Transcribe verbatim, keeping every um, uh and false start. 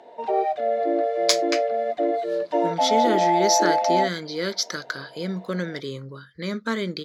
Omushaija ajwaire esaati y'erangi ya kitaka ey'emikono miraingwa n'empare ndaingwa